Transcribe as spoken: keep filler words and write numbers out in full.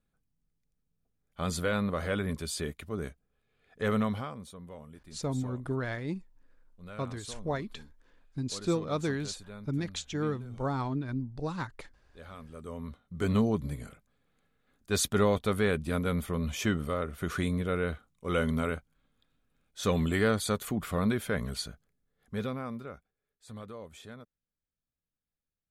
Hans vän var heller inte säker på det, även om han som vanligt inte sa. Some were gray, others white, and still others a mixture of brown and black. Det handlade om benådningar, desperata vädjanden från tjuvar, förskingrare och lögnare. Somliga satt fortfarande i fängelse, medan andra som hade avtjänat